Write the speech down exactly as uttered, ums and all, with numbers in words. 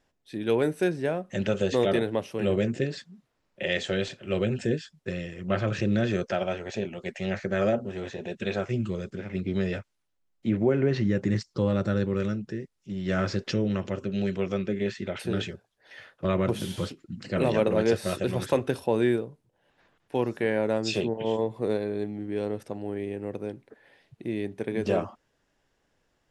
Si lo vences ya Entonces, no claro, tienes más lo sueño. vences, eso es, lo vences, te vas al gimnasio, tardas, yo qué sé, lo que tengas que tardar, pues yo qué sé, de tres a cinco de tres a cinco y media. Y vuelves y ya tienes toda la tarde por delante y ya has hecho una parte muy importante que es ir al Sí. gimnasio. Toda la parte, Pues pues claro, la ya verdad que aprovechas para es, hacer es lo otro. bastante jodido porque ahora Sí, mismo eh, mi vida no está muy en orden y entre que ya.